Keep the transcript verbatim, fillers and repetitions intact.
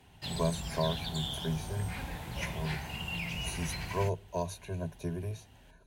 He was charged with treason for his pro-Austrian activities.